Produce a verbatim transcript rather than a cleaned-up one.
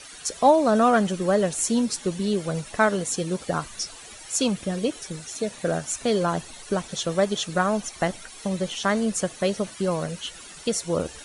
It's all an orange dweller seems to be when carelessly looked at. Simply a little, circular, scale-like, blackish or reddish-brown speck on the shining surface of the orange. His work.